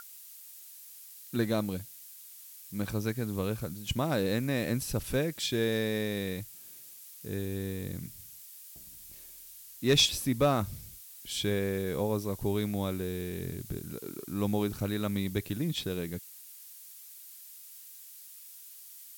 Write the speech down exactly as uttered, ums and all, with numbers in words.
לגמרי. מחזק את דבריך. תשמע, אין, אין ספק ש... יש סיבה שאור הזרקורים הוא על... לא מוריד חלילה מבקי לינץ' לרגע.